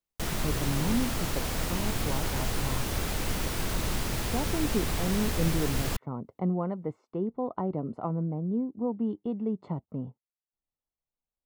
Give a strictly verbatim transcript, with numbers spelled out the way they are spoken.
Take a moment to subscribe to our podcast. Step into any Indian restaurant and one of the staple items on the menu will be idli chutney.